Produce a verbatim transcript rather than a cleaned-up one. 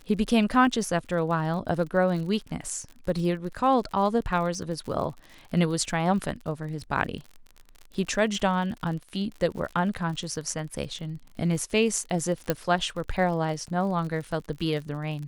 He became conscious after a while of a growing weakness, but he had recalled all the powers of his will, and it was triumphant over his body. He trudged on on feet that were unconscious of sensation, and his face, as if the flesh were paralyzed, no longer felt the beat of the rain.